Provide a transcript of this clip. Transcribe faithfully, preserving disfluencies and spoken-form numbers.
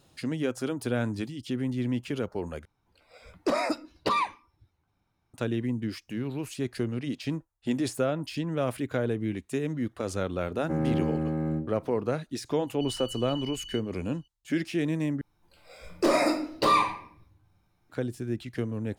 Şimdi yatırım trendleri iki bin yirmi iki raporuna göre talebin düştüğü Rusya kömürü için Hindistan, Çin ve Afrika ile birlikte en büyük pazarlardan biri oldu. Raporda iskontolu satılan Rus kömürünün Türkiye'nin en büyük kalitedeki kömürüne